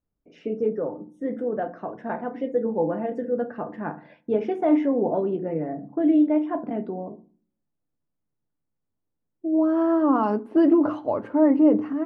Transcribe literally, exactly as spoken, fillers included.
是这种自助的烤串，它不是自助火锅，它是自助的烤串，也是三十五欧一个人，汇率应该差不太多。哇，自助烤串儿这也太